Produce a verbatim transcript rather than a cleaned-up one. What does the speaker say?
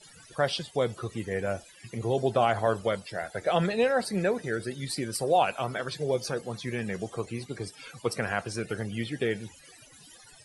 precious web cookie data, and global diehard web traffic. Um, an interesting note here is that you see this a lot. Um, every single website wants you to enable cookies because what's going to happen is that they're going to use your data